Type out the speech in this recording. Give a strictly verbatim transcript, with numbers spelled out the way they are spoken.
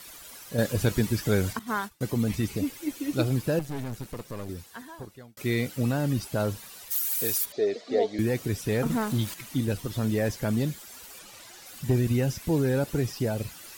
Eh, serpientes credos. Ajá. Me convenciste. Las amistades deberían ser para toda la vida. Ajá. Porque aunque una amistad este, te ayude a crecer y, y las personalidades cambien, deberías poder apreciar